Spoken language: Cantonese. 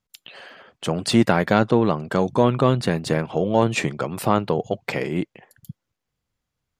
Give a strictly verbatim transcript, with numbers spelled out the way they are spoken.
總之大家都能夠乾乾淨淨好安全咁返到屋企